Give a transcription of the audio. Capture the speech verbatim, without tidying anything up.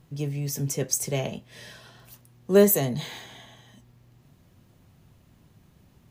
give you some tips today. Listen,